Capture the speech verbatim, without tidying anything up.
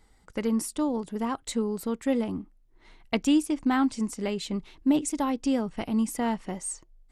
that installed without tools or drilling. Adhesive mount insulation makes it ideal for any surface.